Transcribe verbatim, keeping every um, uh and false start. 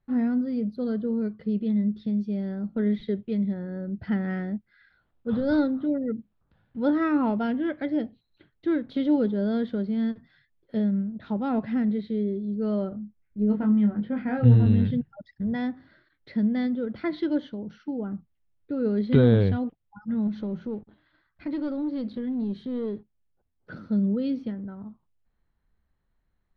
好像自己做了就会可以变成天仙，或者是变成潘安，我觉得就是不太好吧，就是而且就是其实我觉得首先，嗯，好不好看这是一个一个方面嘛，其实还有一个方面是你嗯，要承担承担，就是它是个手术啊，就有一些那种对，削骨啊那种手术，它这个东西其实你是很危险的。